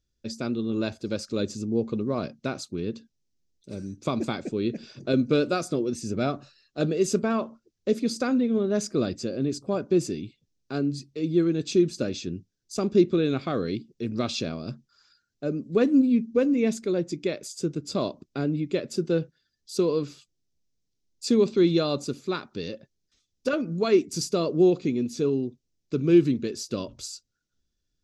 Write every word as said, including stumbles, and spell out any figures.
they stand on the left of escalators and walk on the right. That's weird. Um, fun fact for you. Um, but that's not what this is about. Um, it's about if you're standing on an escalator and it's quite busy and you're in a tube station, some people in a hurry in rush hour, um, when you when the escalator gets to the top and you get to the sort of two or three yards of flat bit, don't wait to start walking until the moving bit stops.